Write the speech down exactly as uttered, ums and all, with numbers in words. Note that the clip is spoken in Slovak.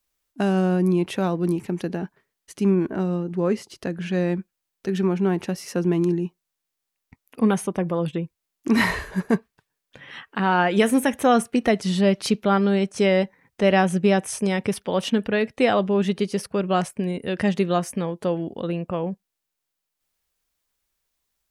uh, niečo alebo niekam teda s tým uh, dôjsť, takže, takže možno aj časy sa zmenili. U nás to tak bolo vždy. A ja som sa chcela spýtať, že či plánujete teraz viac nejaké spoločné projekty, alebo už idete skôr vlastný, každý vlastnou tou linkou?